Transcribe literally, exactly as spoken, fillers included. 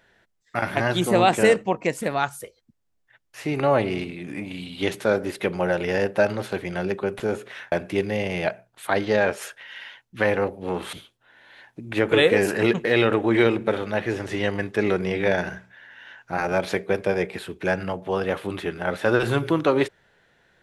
Ajá, es Aquí se va a como hacer que, porque se va a hacer. sí, ¿no? Y, y esta disque moralidad de Thanos, al final de cuentas, ah, tiene fallas, pero pues yo creo que ¿Crees? el, el orgullo del personaje sencillamente lo niega a darse cuenta de que su plan no podría funcionar. O sea, desde un punto de vista